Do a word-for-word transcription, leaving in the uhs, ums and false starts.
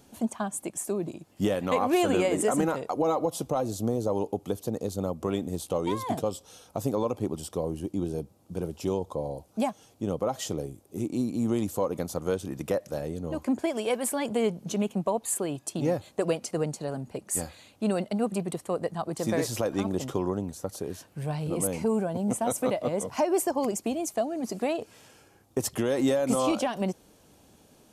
fantastic story. Yeah, no, it absolutely. really is, isn't I mean, it? I, what, what surprises me is how uplifting it is and how brilliant his story yeah. is, because I think a lot of people just go, he was a bit of a joke, or... Yeah. You know, but actually, he, he really fought against adversity to get there, you know. No, completely. It was like the Jamaican bobsleigh team yeah. that went to the Winter Olympics. Yeah. You know, and, and nobody would have thought that that would See, ever this is like the happen. English Cool Runnings, that's it. Is. Right, it's I mean? Cool Runnings, that's what it is. How was the whole experience filming? Was it great? It's great, yeah, no... Hugh Jackman...